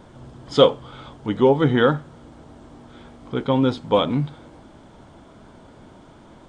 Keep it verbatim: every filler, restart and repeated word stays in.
So we go over here, click on this button,